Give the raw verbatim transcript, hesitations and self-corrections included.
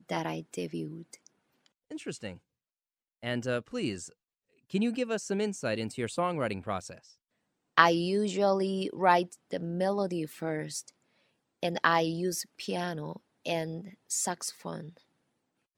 that I debuted. Interesting. And uh, please, can you give us some insight into your songwriting process? I usually write the melody first, and I use piano and saxophone.